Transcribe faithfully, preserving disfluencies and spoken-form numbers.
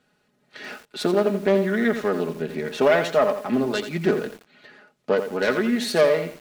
So let them bend your ear for a little bit here. So Aristotle, I'm going to let you do it. But whatever you say,